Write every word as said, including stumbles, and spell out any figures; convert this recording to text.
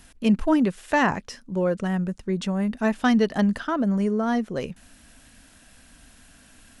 "In point of fact," Lord Lambeth rejoined, "I find it uncommonly lively."